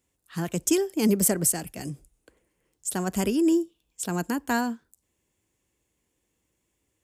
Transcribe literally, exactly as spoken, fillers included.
Hal kecil yang dibesar-besarkan. Selamat hari ini, selamat Natal.